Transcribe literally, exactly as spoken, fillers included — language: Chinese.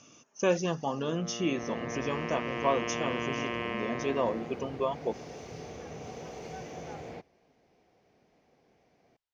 在线仿真器总是将待开发的嵌入式系统连接到一个终端或